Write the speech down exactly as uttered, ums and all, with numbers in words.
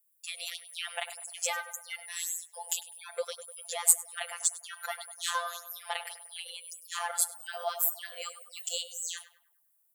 jadi hanya mereka saja dan mungkin dengan jasa mereka tanyakan hal yang mereka ingin harus membawa value bagi